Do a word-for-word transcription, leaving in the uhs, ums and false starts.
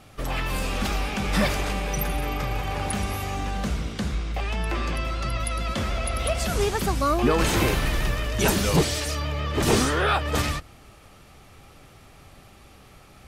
Can't you leave us alone? No escape. Yeah, no.